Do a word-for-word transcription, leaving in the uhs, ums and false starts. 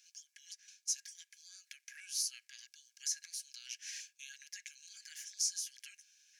propose, c'est trois points de plus par rapport au précédent sondage. Et à noter que moins d'un Français sur deux